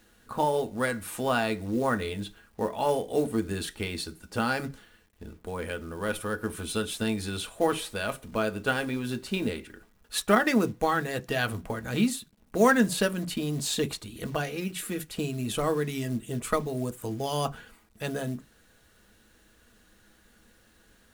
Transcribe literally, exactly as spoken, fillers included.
Call red flag warnings were all over this case at the time. The boy had an arrest record for such things as horse theft by the time he was a teenager. Starting with Barnett Davenport. Now, he's born in seventeen sixty, and by age fifteen, he's already in, in trouble with the law. And then